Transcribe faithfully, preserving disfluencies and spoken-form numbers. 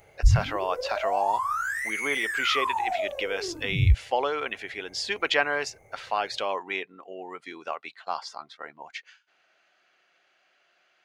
et cetera, et cetera. We'd really appreciate it if you could give us a follow, and if you're feeling super generous, a five-star rating or review. That would be class. Thanks very much.